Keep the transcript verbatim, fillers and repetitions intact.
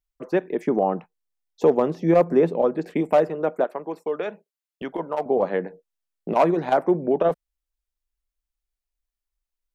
zip if you want. So once you have placed all these three files in the platform tools folder, you could now go ahead. Now you will have to boot up